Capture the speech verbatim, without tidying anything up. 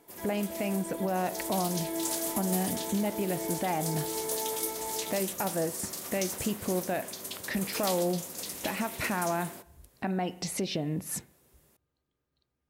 Blame things that work on on the nebulous them, those others, those people that control, that have power and make decisions.